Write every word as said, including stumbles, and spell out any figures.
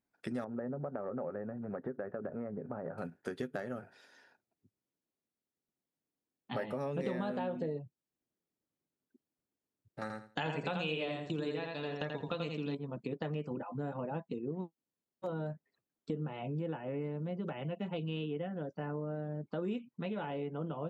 Cái nhóm đấy nó bắt đầu nó nổi lên đấy, nhưng mà trước đấy tao đã nghe những bài ở từ trước đấy rồi. Mày à, có nói nghe... chung á tao thì à. tao thì có nghe Chillies đó, tao cũng có nghe Chillies, nhưng mà kiểu tao nghe thụ động thôi. Hồi đó kiểu uh, trên mạng với lại mấy đứa bạn nó cứ hay nghe vậy đó, rồi tao uh, tao biết mấy cái bài nổi nổi